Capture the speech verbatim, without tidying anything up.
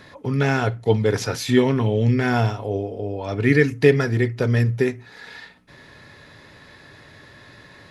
una conversación o una o, o abrir el tema directamente